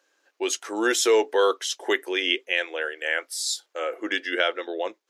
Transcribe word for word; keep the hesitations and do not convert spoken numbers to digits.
was Caruso, Burks, Quickley, and Larry Nance. Uh, who did you have number one?